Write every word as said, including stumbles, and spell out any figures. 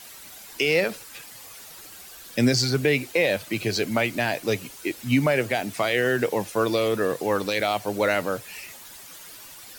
if, and this is a big if, because it might not, like, it, you might have gotten fired or furloughed or, or laid off or whatever.